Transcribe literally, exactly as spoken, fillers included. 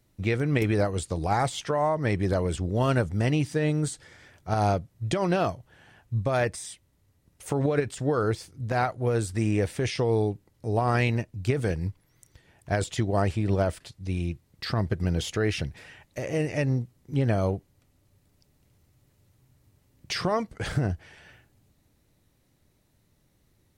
given. Maybe that was the last straw. Maybe that was one of many things. Uh, don't know. But for what it's worth, that was the official line given as to why he left the Trump administration. And, and you know, Trump...